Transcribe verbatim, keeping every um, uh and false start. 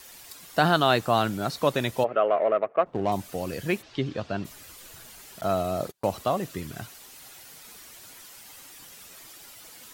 Tähän aikaan myös kotini kohdalla oleva katulamppu oli rikki, joten öö, kohta oli pimeä.